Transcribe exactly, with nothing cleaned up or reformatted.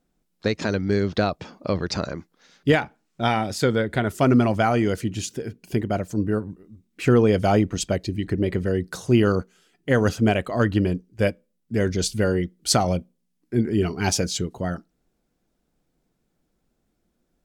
they kind of moved up over time. Yeah. Uh, so the kind of fundamental value, if you just th- think about it from pure, purely a value perspective, you could make a very clear arithmetic argument that they're just very solid, you know, assets to acquire.